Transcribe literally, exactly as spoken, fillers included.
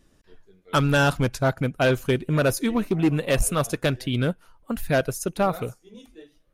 Am Nachmittag nimmt Alfred immer das übrig gebliebene Essen aus der Kantine und fährt es zur Tafel.